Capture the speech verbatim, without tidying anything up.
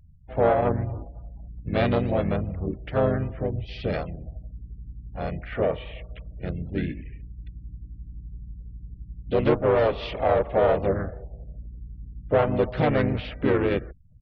form men and women who turn from sin and trust in Thee. Deliver us, our Father, from the cunning spirit